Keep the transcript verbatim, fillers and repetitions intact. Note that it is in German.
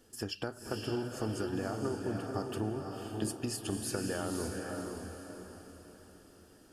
ist der Stadtpatron von Salerno und Patron des Bistums Salerno.